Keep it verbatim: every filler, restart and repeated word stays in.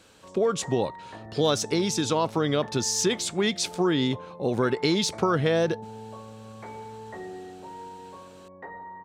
Sportsbook. Plus, Ace is offering up to six weeks free over at ace per head.